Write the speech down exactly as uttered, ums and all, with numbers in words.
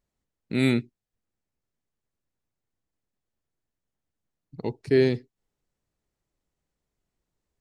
امم. اوكي.